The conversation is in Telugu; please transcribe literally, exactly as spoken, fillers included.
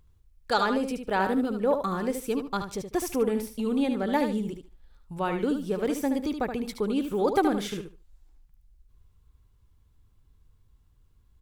కాలేజీ ప్రారంభంలో ఆలస్యం ఆ చెత్త స్టూడెంట్స్ యూనియన్ వల్ల అయ్యింది. వాళ్ళు ఎవరి సంగతి పట్టించుకోని రోత మనుషులు.